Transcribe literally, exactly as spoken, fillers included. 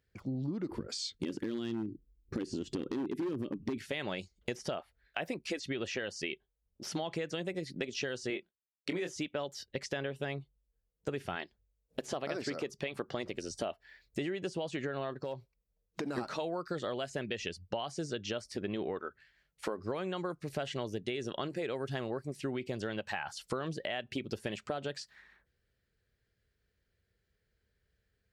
ludicrous. Yes, airline prices are still... If you have a big family, it's tough. I think kids should be able to share a seat. Small kids, don't you think they could share a seat? Give me the seatbelt extender thing. They'll be fine. It's tough. I got I three so. kids paying for plane tickets. It's tough. Did you read this Wall Street Journal article? Did not. Your coworkers are less ambitious. Bosses adjust to the new order. For a growing number of professionals, the days of unpaid overtime and working through weekends are in the past. Firms add people to finish projects.